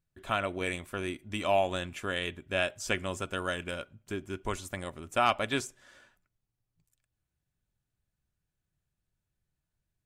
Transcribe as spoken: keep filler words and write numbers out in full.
kind of waiting for the, the all-in trade that signals that they're ready to, to, to push this thing over the top. I just...